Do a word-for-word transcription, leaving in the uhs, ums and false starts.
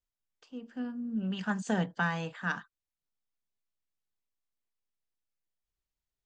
ที่เพิ่งมีคอนเสิร์ตไปค่ะ